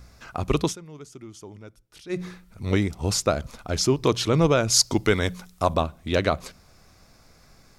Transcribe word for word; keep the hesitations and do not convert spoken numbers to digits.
A proto se mnou ve studiu jsou hned tři moji hosté. A jsou to členové skupiny Abba Yaga.